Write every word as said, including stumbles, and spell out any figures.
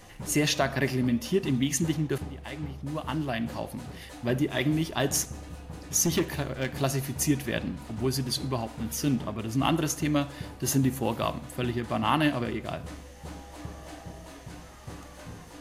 sehr stark reglementiert. Im Wesentlichen dürfen die eigentlich nur Anleihen kaufen, weil die eigentlich als sicher klassifiziert werden, obwohl sie das überhaupt nicht sind. Aber das ist ein anderes Thema, das sind die Vorgaben. Völlige Banane, aber egal.